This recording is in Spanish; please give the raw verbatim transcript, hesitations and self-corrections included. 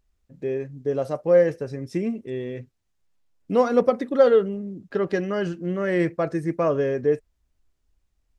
de, de las apuestas en sí. Eh, no, en lo particular, mm, creo que no, es- no he participado de, de